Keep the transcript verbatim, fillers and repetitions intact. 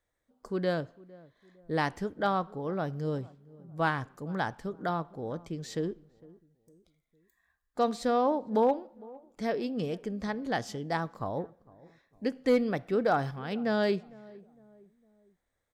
Kuder là thước đo của loài người và cũng là thước đo của thiên sứ. Con số bốn theo ý nghĩa Kinh Thánh là sự đau khổ. Đức tin mà Chúa đòi hỏi nơi